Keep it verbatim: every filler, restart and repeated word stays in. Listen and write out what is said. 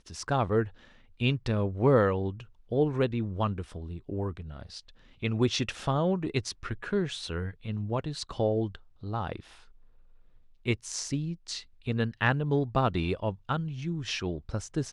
discovered into a world already wonderfully organized, in which it found its precursor in what is called life, its seat in an animal body of unusual plasticity.